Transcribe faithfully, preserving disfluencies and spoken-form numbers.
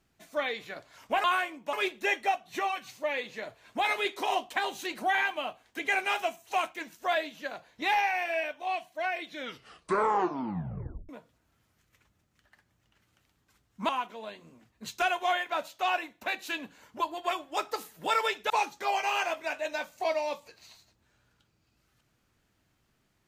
Frazier? Why don't we dig up George Frazier? Why don't we call Kelsey Grammer to get another fucking Frazier? Yeah, more Fraziers. Moggling. Instead of worrying about starting pitching, what, what, what the what are we? The fuck's going on up in that front office?